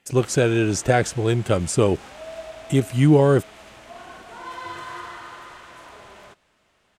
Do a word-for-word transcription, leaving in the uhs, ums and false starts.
looks at it as taxable income. So if you are